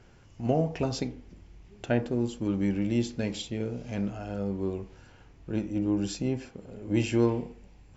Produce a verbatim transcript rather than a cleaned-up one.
More classic titles will be released next year and I will it will receive visual